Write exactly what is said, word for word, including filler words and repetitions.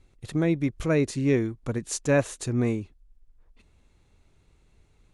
It may be play to you, but it's death to me.